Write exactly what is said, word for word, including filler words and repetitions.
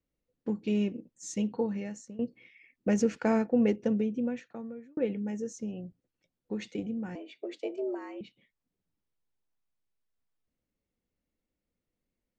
porque sem correr assim, mas eu ficava com medo também de machucar o meu joelho, mas assim, gostei demais, gostei demais.